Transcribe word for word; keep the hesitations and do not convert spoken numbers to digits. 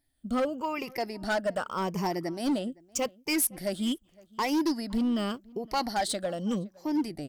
ಭೌಗೋಳಿಕ ವಿಭಾಗದ ಆಧಾರದ ಮೇಲೆ ಛತ್ತೀಸ್ಗಢಿ ಐದು ವಿಭಿನ್ನ ಉಪಭಾಷೆಗಳನ್ನು ಹೊಂದಿದೆ.